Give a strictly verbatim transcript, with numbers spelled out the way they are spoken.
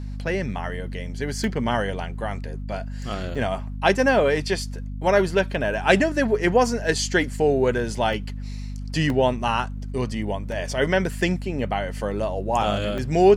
playing Mario games. It was Super Mario Land, granted, but oh, yeah. you know, I don't know. It just when I was looking at it, I know that it wasn't as straightforward as like, do you want that or do you want this? I remember thinking about it for a little while. Oh, yeah. It was more